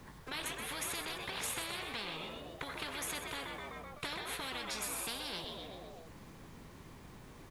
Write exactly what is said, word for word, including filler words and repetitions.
Mas você nem percebe, porque você tá tão fora de si.